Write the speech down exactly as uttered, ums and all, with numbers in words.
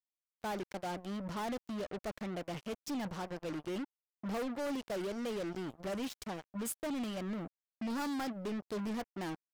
ತಾತ್ಕಾಲಿಕವಾಗಿ ಭಾರತೀಯ ಉಪಖಂಡದ ಹೆಚ್ಚಿನ ಭಾಗಗಳಿಗೆ ಭೌಗೋಳಿಕ ಎಲ್ಲೆಯಲ್ಲಿ ಗರಿಷ್ಠ ವಿಸ್ತರಣೆಯನ್ನು ಮುಹಮ್ಮದ್ ಬಿನ್ ತುಘ್ಲಕ್ನ